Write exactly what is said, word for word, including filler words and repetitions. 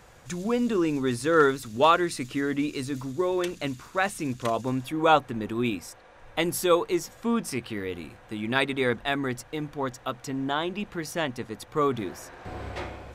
Dwindling reserves, water security is a growing and pressing problem throughout the Middle East. And so is food security. The United Arab Emirates imports up to ninety percent of its produce.